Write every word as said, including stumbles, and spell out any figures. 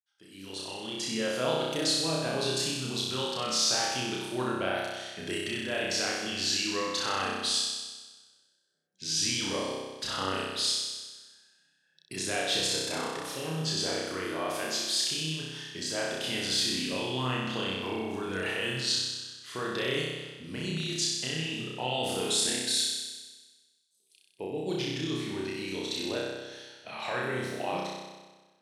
The Eagles' only T F L, but guess what? That was a team that was built on sacking the quarterback, and they did that exactly zero times. Zero times. Is that just a down performance? Is that a great offensive scheme? Is that the Kansas City O-line playing over their heads for a day? Maybe it's any and all of those things. But what would you do if you were the Eagles? Do you let uh, Hargrave walk?